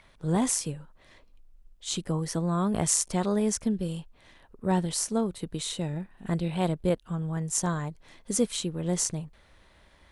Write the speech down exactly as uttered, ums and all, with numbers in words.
"Bless you." She goes along as steadily as can be, rather slow to be sure, and her head a bit on one side, as if she were listening.